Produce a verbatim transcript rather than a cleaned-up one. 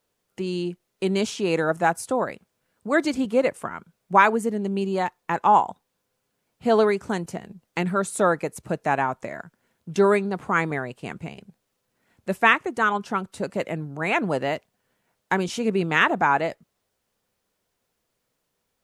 the initiator of that story? Where did he get it from? Why was it in the media at all? Hillary Clinton and her surrogates put that out there during the primary campaign. The fact that Donald Trump took it and ran with it, I mean, she could be mad about it,